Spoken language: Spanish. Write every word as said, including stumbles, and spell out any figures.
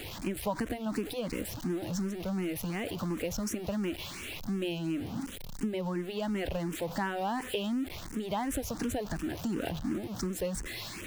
enfócate en lo que quieres, ¿no? Eso siempre me decía, y como que eso siempre me, me, me volvía, me reenfocaba en mirar esas otras alternativas, ¿no? Entonces,